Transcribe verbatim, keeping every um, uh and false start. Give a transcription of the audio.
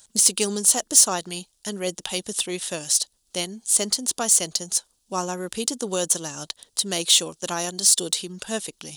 Mister Gilman sat beside me and read the paper through first, then sentence by sentence, while I repeated the words aloud to make sure that I understood him perfectly.